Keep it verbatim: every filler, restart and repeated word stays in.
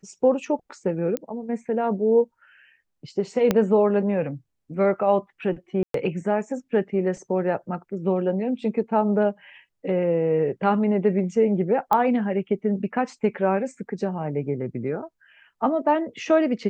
Sporu çok seviyorum ama mesela bu işte şeyde zorlanıyorum. Workout pratiği, egzersiz pratiğiyle spor yapmakta zorlanıyorum. Çünkü tam da e, tahmin edebileceğin gibi aynı hareketin birkaç tekrarı sıkıcı hale gelebiliyor. Ama ben şöyle bir